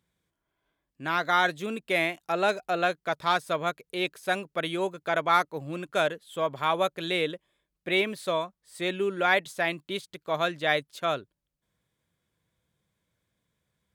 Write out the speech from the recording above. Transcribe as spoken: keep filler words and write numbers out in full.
नागार्जुनकेँ अलग अलग कथासभक एक सङ्ग प्रयोग करबाक हुनकर स्वभावक लेल प्रेमसँ 'सेलुलॉयड साइंटिस्ट' कहल जायत छल।